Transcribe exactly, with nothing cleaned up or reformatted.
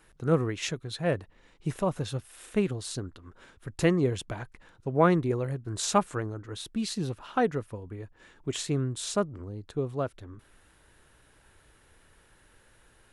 The notary shook his head. He thought this a fatal symptom, for ten years back the wine dealer had been suffering under a species of hydrophobia, which seemed suddenly to have left him.